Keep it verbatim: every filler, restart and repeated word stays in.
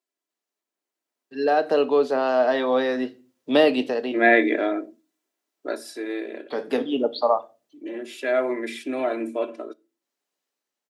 اللي قتل جوزها، ايوه هي دي ماجي تقريبا. ماجي اه بس آه، كانت جميله بصراحه. مش أوي، مش نوع المفضل.